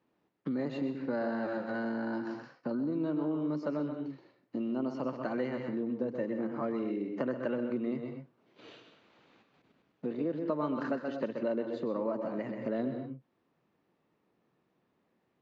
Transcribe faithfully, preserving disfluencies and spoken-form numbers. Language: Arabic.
ماشي، فخلينا نقول مثلا ان انا صرفت عليها في اليوم ده تقريبا حوالي تلات آلاف جنيه، غير طبعا دخلت اشتريت لها لبس وروقت عليها الكلام.